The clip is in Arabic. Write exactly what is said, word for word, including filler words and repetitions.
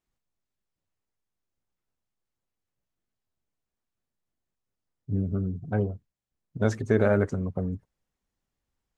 مهم. ايوه، ناس كتير قالت لما كنت.